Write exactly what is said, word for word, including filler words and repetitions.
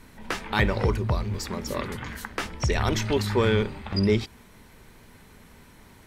eine Autobahn, muss man sagen. Sehr anspruchsvoll, nicht